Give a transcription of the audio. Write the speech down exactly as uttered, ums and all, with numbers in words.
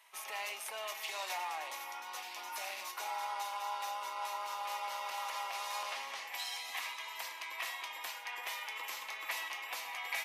Days of your life, they've